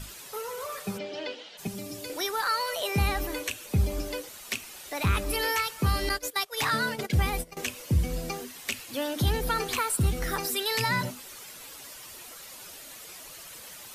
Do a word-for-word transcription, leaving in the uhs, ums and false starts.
We were only eleven, but acting like grown-ups, like we are in the present. Drinking from plastic cups, singing love.